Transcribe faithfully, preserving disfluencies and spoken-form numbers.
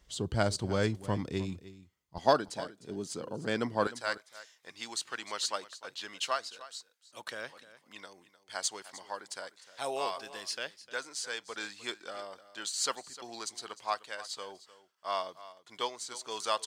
sir passed away from a, a heart attack. It was a, a random heart attack, and he was pretty much like a Jimmy Triceps. Okay. You know, passed away from a heart attack. How old uh, did they say? Doesn't say, but it, uh, there's several people who listen to the podcast, so uh, condolences goes out